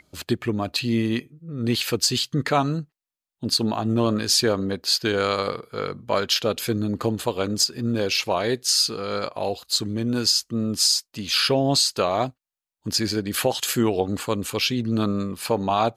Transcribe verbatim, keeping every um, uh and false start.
auf Diplomatie nicht verzichten kann. Und zum anderen ist ja mit der äh, bald stattfindenden Konferenz in der Schweiz äh, auch zumindestens die Chance da, und sie ist ja die Fortführung von verschiedenen Formaten,